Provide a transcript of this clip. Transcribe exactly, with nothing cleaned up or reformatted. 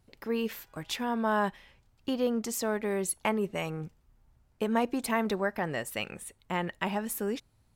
grief or trauma, eating disorders, anything, it might be time to work on those things. And I have a solution.